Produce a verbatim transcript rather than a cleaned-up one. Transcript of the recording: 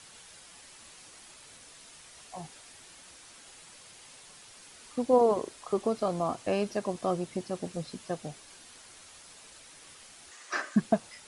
어, 그거, 그거잖아. 에이제곱 더하기 비제곱은 씨제곱.